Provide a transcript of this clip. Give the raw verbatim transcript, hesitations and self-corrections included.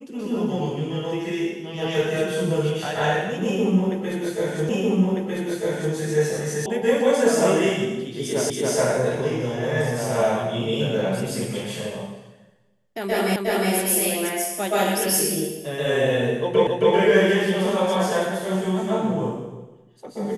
do condomínio não ter, não ia ter absolutamente área nenhuma de pesca, nenhuma de pesca que vocês fizessem necessidade. Depois dessa lei, que essa lei não é essa emenda, não sei como é que chama. Também, também não sei, mas pode, pode prosseguir. É, obrigaria a gente a usar certas cachorros na rua. Só que